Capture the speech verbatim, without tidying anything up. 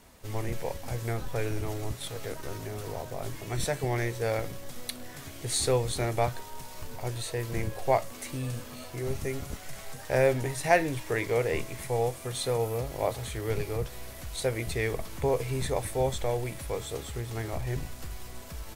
money, but I've never played with the normal one, so I don't really know a lot about it. My second one is um, the silver centre back. I'll just say his name, Kwak T Hugh, I think. Um, his heading's pretty good, eighty-four for silver. Well, that's actually really good. seventy-two, but he's got a four star weak foot, so that's the reason I got him.